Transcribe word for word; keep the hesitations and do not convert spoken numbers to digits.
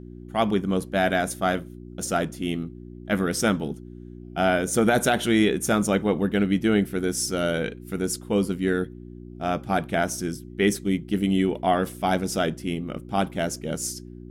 probably the most badass five-a-side team ever assembled. Uh, so that's actually, it sounds like what we're going to be doing for this uh, for this close of year uh, podcast is basically giving you our five-a-side team of podcast guests